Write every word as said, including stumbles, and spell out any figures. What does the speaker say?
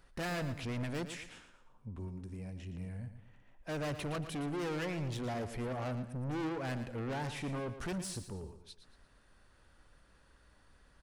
Dan Klinovich, boomed the engineer, uh, that you want to rearrange life here on new and rational principles.